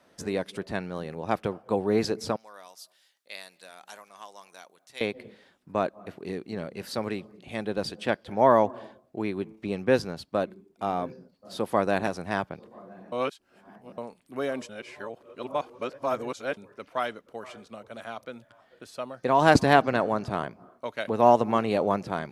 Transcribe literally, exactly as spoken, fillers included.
the extra ten million. We'll have to go raise it somewhere else, and uh, I don't know how long that would take. But if we, you know, if somebody handed us a check tomorrow, we would be in business. But um, so far, that hasn't happened. Well, the way I understand it, Cheryl, but by the way, the private portion is not going to happen this summer. It all has to happen at one time. Okay. With all the money at one time.